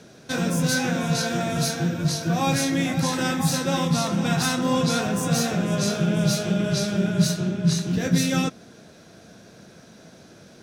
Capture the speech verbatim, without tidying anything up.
کاری میکنم صدامم به همو برسه که بیاد